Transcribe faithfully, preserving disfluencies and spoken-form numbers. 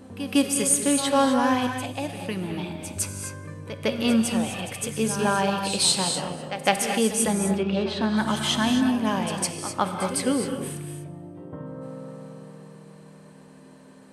gives a spiritual light every moment. The intellect is like a shadow that gives an indication of shining light of the truth.